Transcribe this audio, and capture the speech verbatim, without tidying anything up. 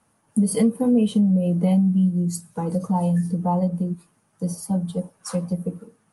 This information may then be used by the client to validate the subject certificate.